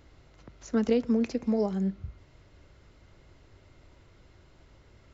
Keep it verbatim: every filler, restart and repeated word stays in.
смотреть мультик мулан